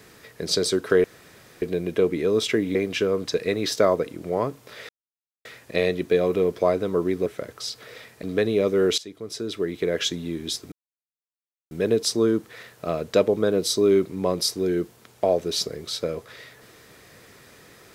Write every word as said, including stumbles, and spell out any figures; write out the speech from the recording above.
And since they're created in Adobe Illustrator, you change them to any style that you want, and you'll be able to apply them or reload effects. And many other sequences where you could actually use the minutes loop, uh, double minutes loop, months loop, all this thing. So